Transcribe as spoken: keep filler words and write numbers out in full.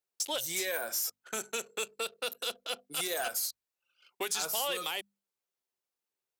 Slipped. Yes. Yes. Which is I probably slipped. my